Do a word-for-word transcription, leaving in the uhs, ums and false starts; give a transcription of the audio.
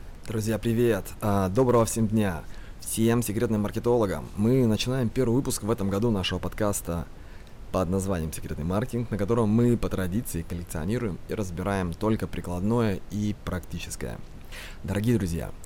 Друзья, привет! Доброго всем дня! Всем секретным маркетологам! Мы начинаем первый выпуск в этом году нашего подкаста под названием «Секретный маркетинг», на котором мы по традиции коллекционируем и разбираем только прикладное и практическое. Дорогие друзья,